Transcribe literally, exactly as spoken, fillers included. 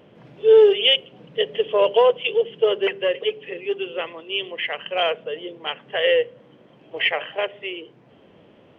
یک اتفاقاتی افتاده در یک پریود زمانی مشخص، در یک مقطع مشخصی